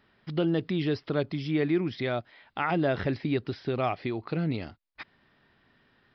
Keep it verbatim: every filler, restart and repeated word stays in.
أفضل نتيجة استراتيجية لروسيا على خلفية الصراع في أوكرانيا.